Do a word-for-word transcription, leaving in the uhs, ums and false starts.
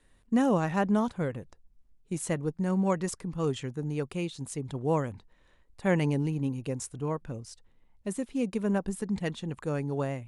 No, I had not heard it, he said with no more discomposure than the occasion seemed to warrant, turning and leaning against the doorpost, as if he had given up his intention of going away.